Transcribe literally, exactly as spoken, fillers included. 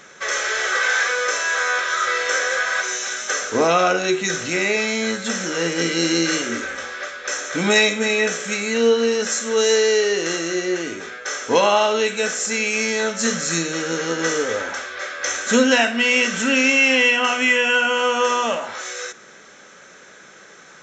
What a wicked game to play to make me feel this way. All we can seem to do to let me dream of you.